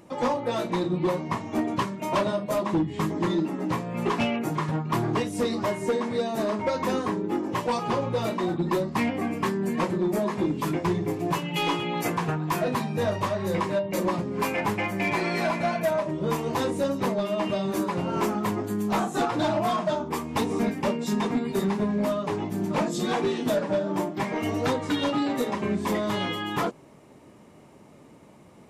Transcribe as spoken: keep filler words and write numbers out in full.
They say I say we are back walk out down there again. And we want to shoot me. And in there I am the one. I said no one. I said no one. This is what you need to know. What you need to know. What you need to know.